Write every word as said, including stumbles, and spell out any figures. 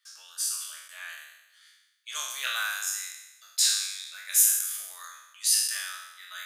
people and stuff like that. And you don't realize it until you, like I said before, you sit down and you're like,